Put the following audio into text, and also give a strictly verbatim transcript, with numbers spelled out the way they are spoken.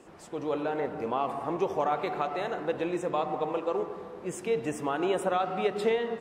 इसको जो अल्लाह ने दिमाग, हम जो खुराकें खाते हैं ना, मैं जल्दी से बात मुकम्मल करूं, इसके जिस्मानी असरात भी अच्छे हैं,